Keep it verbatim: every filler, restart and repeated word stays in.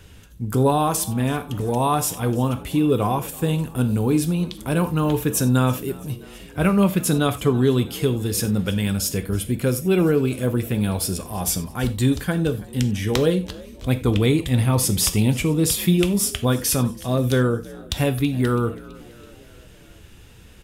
gloss, matte gloss, I want to peel it off thing annoys me. I don't know if it's enough. It, I don't know if it's enough to really kill this in the banana stickers, because literally everything else is awesome. I do kind of enjoy like the weight and how substantial this feels, like some other heavier